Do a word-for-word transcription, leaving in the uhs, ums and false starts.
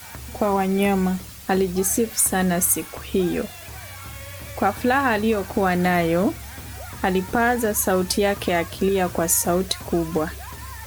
kwa wanyama, alijisifu sana siku hiyo. Kwa furaha aliyokuwa nayo, alipaza sauti yake akilia kwa sauti kubwa.